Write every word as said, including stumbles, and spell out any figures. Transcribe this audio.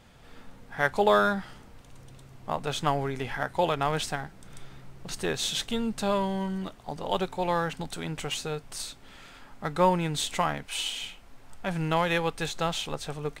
Hair color. Well, there's no really hair color now, is there? What's this? Skin tone. All the other colors, not too interested. Argonian stripes. I have no idea what this does, so let's have a look.